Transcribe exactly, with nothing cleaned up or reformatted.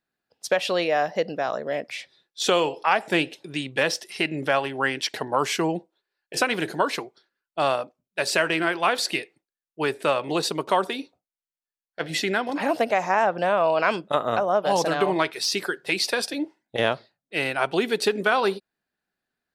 especially uh, Hidden Valley Ranch. So I think the best Hidden Valley Ranch commercial, it's not even a commercial, uh, that Saturday Night Live skit with uh, Melissa McCarthy. Have you seen that one? I don't think I have, no. And I'm, uh-uh. I love S N L. Oh, they're doing like a secret taste testing? Yeah. And I believe it's Hidden Valley.